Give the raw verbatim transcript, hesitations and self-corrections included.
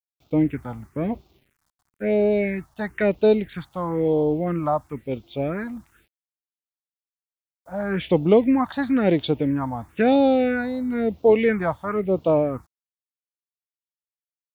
και τα λοιπά. Ε, και κατέληξε στο One Laptop Per Child. Ε, στο blog μου αξίζει να ρίξετε μια ματιά, είναι πολύ ενδιαφέροντα τα